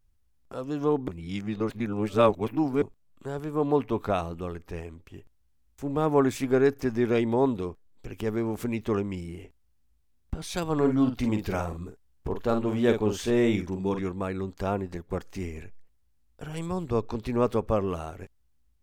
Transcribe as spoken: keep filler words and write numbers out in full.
Avevo brivido, stilusato due, avevo molto caldo alle tempie. Fumavo le sigarette di Raimondo perché avevo finito le mie. Passavano gli ultimi tram, portando via con sé i rumori ormai lontani del quartiere. Raimondo ha continuato a parlare.